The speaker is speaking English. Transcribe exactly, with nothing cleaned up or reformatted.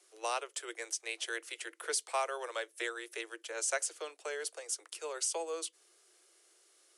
A lot of Two Against Nature. It featured Chris Potter, one of my very favorite jazz saxophone players, playing some killer solos.